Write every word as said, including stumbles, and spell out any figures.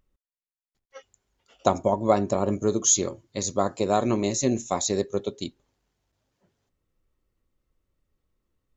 Tampoc va entrar en producció, es va quedar només en fase de prototip.